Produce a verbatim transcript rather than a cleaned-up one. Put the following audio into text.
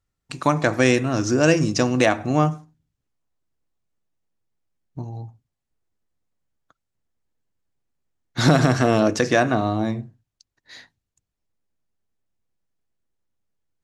Cái con cà phê nó ở giữa đấy, nhìn trông đẹp đúng không? Ồ. Chắc chắn rồi.